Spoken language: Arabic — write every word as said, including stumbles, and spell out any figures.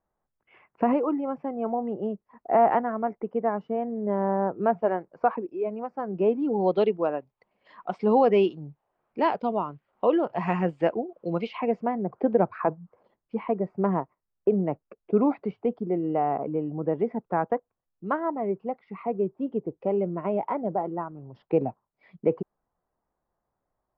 فهيقول لي مثلًا يا مامي إيه، آآ أنا عملت كده عشان آه مثلًا صاحبي يعني مثلًا جه لي وهو ضارب ولد، أصل هو ضايقني، لأ طبعًا، هاقول له هاهزّقه وما فيش حاجة اسمها إنك تضرب حد، في حاجة اسمها إنك تروح تشتكي لل للمُدرسة بتاعتك، ما عملتلكش حاجة تيجي تتكلم معايا أنا بقى اللي أعمل مشكلة، لكن